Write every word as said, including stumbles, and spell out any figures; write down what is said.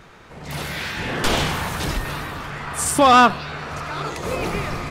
Fuck!